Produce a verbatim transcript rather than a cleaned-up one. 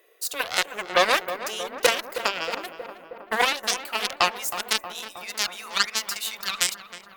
Straight out of Laura Dean dot com, or they could always look at the U W Organ and Tissue